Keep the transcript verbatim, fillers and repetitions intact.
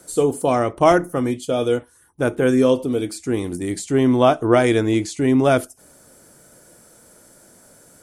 so far apart from each other that they're the ultimate extremes, the extreme le- right and the extreme left